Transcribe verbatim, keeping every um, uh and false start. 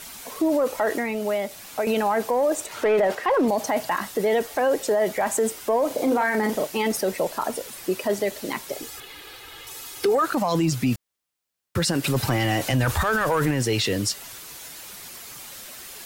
who we're partnering with, or, you know, our goal is to create a kind of multifaceted approach that addresses both environmental and social causes because they're connected. The work of all these B percent for the Planet and their partner organizations